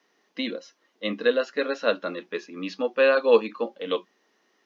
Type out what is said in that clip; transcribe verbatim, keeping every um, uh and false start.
entre las que resaltan el pesimismo pedagógico, el